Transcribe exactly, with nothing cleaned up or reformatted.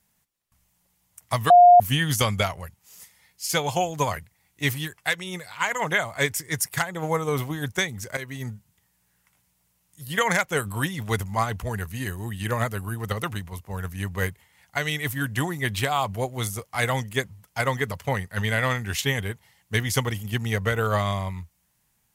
I'm very confused on that one. So hold on. If you're, I mean, I don't know. It's it's kind of one of those weird things. I mean, you don't have to agree with my point of view. You don't have to agree with other people's point of view. But I mean, if you're doing a job, what was the, I don't get I don't get the point. I mean, I don't understand it. Maybe somebody can give me a better um